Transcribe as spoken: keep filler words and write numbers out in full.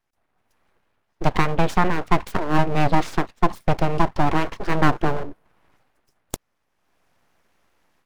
The condition affects all major structures within the thorax and abdomen.